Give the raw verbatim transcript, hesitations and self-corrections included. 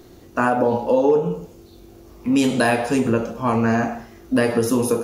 ta bong ôn miền đại khơi vật phòn ná đại cửa sông